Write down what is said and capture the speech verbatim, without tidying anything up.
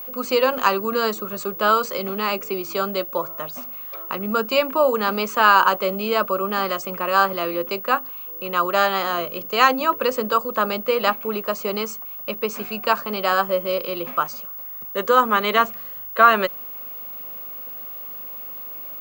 Pusieron algunos de sus resultados en una exhibición de pósters. Al mismo tiempo, una mesa atendida por una de las encargadas de la biblioteca, inaugurada este año, presentó justamente las publicaciones específicas generadas desde el espacio. De todas maneras, cabe mencionar